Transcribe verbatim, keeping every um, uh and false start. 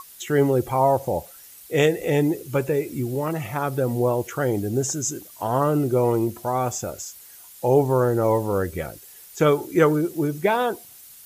extremely powerful. And, and, but they, you want to have them well trained. And this is an ongoing process over and over again. So, you know, we, we've got